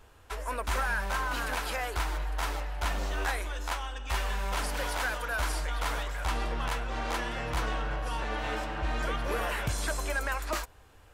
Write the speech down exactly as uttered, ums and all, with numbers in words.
On the pride, E three K. Hey, Space Rap with us. Triple get a man.